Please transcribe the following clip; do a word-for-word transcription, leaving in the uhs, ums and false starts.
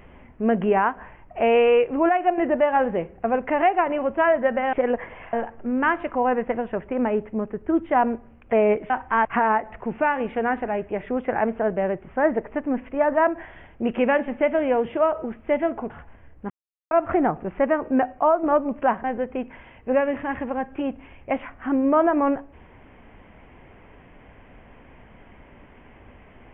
מגיע, ואולי גם נדבר על זה. אבל כרגע אני רוצה לדבר של מה שקורה בספר שופטים, ההתמוטטות שם, התקופה הראשונה של ההתיישבות של עם ישראל בארץ ישראל. זה קצת מפתיע גם, מכיוון שספר יהושע הוא ספר כל כך, נכון, בבחינות, זה ספר מאוד מאוד מוצלח, דתית וגם מבחינה חברתית. יש המון המון